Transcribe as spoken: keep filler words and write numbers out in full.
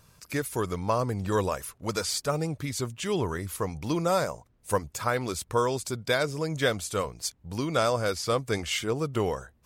Gift for the mom in your life with a stunning piece of jewelry from Blue Nile. From timeless pearls to dazzling gemstones, Blue Nile has something she'll adore.